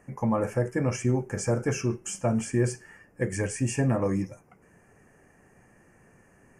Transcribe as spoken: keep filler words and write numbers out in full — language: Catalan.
com a l'efecte nociu que certes substàncies exerceixen a l'oïda.